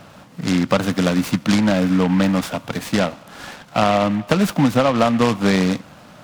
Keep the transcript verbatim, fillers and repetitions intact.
y parece que la disciplina es lo menos apreciado. Um, tal vez comenzar hablando de